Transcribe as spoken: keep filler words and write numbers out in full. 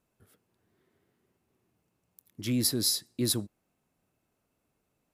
Jesus is a